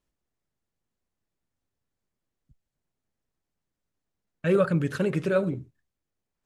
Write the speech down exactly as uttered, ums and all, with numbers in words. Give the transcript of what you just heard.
ايوه كان بيتخانق كتير قوي.